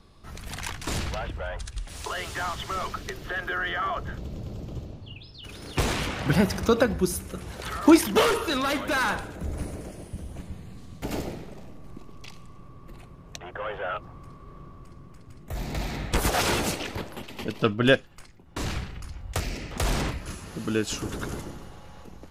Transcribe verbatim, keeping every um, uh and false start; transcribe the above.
Flashbang. Laying down smoke. Incendiary out. Блять, кто так буст... Who is boosting like that? Decoys out. Это, блядь... Это, блядь, шутка.